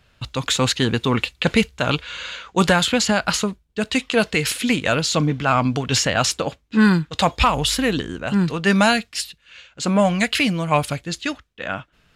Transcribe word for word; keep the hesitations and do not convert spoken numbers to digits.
också och skrivit olika kapitel. Och där skulle jag säga, alltså, jag tycker att det är fler som ibland borde säga stopp mm. och ta pauser i livet. Mm. Och det märks, alltså många kvinnor har faktiskt gjort det.